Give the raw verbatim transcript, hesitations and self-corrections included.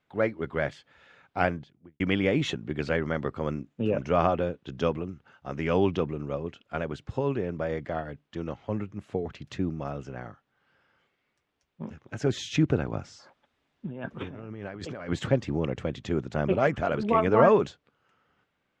great regret and humiliation, because I remember coming yeah. from Drogheda to Dublin on the old Dublin road, and I was pulled in by a guard doing one hundred forty-two miles an hour. That's how stupid I was. Yeah, you know what I mean. I was I was twenty-one or twenty-two at the time, but I thought I was king what, of the road.